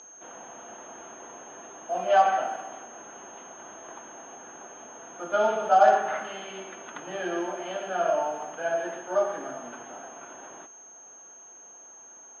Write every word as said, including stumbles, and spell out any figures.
Only option. For those that I see knew and know that it's broken on you.